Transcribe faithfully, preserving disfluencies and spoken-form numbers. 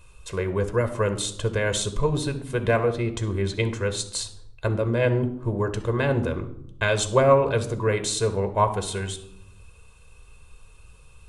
with reference to their supposed fidelity to his interests and the men who were to command them, as well as the great civil officers.